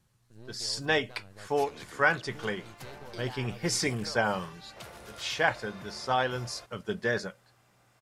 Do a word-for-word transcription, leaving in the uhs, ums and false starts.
The snake fought frantically, making hissing sounds that shattered the silence of the desert.